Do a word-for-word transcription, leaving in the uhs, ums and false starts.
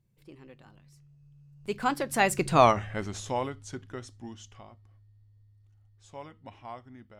fifteen hundred dollars. The concert-size guitar has a solid Sitka spruce top, solid mahogany back.